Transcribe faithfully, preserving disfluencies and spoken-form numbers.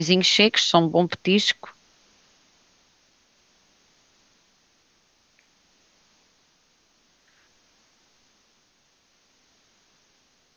Vizinhos secos são um bom petisco.